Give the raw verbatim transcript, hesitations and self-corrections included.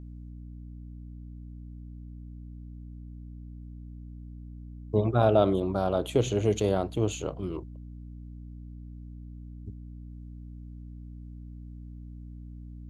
明白了，明白了，确实是这样，就是嗯。